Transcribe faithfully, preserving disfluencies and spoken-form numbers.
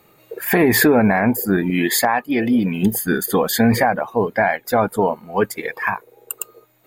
吠舍男子与沙địa利女子所生下的后代叫做摩羯塔。